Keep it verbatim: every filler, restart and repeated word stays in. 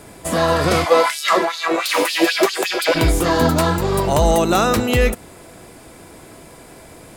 عالم یک